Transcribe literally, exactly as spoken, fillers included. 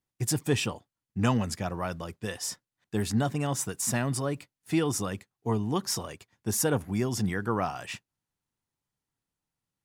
It's official. No one's got a ride like this. There's nothing else that sounds like, feels like, or looks like the set of wheels in your garage.